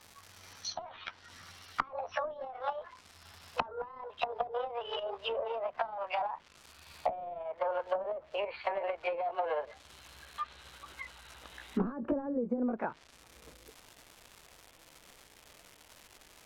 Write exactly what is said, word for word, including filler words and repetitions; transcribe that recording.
aanan soo yeernay dhammaan kambaniyada iyo N G O-yada ka howlgala dowlad goboleedka Hirshabelle deegaamadooda. maxaad kala hadlayseen marka?